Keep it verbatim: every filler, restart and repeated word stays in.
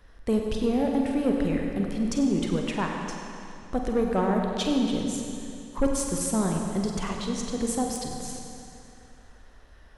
They appear and reappear and continue to attract, but the regard changes, quits the sign and attaches to the substance.